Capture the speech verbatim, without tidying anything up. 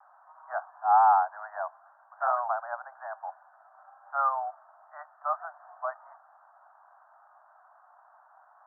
Yeah. Ah, there we go. So we finally have an example. So it doesn't, like,